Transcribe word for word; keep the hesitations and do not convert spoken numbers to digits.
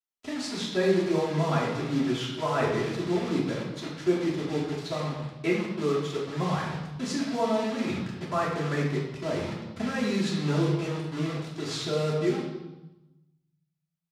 Against the state of your mind that you describe it, at all events attributable to some influence of mine. This is what I mean, if I can make it plain. Can I use no influence to serve you?